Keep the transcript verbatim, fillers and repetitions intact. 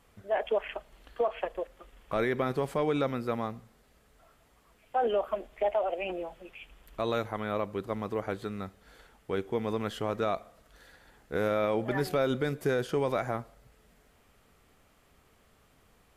لا توفى توفى توفى قريبا توفى ولا من زمان؟ صار له ثلاثة وأربعين يوم. الله يرحمه يا رب ويتغمد روحه الجنة ويكون من ضمن الشهداء. أه وبالنسبة يعني. للبنت شو وضعها؟